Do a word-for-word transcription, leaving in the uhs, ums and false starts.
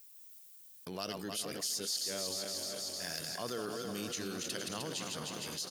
A lot of groups like Cisco and other major technology companies